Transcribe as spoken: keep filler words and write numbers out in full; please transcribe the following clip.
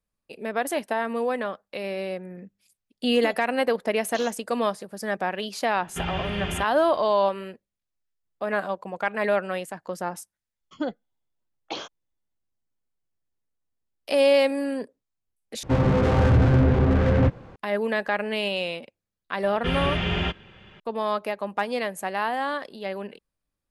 Me parece que está muy bueno. Em, ¿y la carne te gustaría hacerla así como si fuese una parrilla asa- o un asado o, mm, o, na- o como carne al horno y esas cosas? Em, alguna carne al horno, como que acompañe la ensalada y algún